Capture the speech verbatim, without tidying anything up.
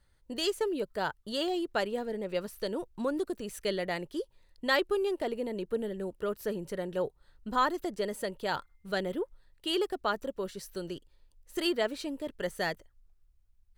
దేశం యొక్క ఏఐ పర్యావరణ వ్యవస్థను ముందుకు తీసుకెళ్లడానికి నైపుణ్యం కలిగిన నిపుణులను ప్రోత్సహించడంలో భారత జనసంఖ్యా వనరు కీలక పాత్ర పోషిస్తుంది శ్రీ రవిశంకర్ ప్రసాద్.